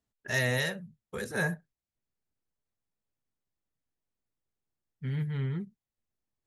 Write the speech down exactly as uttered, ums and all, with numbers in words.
É, pois é. Uhum.